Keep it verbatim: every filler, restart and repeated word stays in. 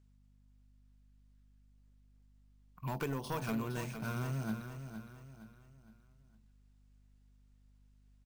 อ๋อเป็นโลคอลแถวนู้นเลยอ่า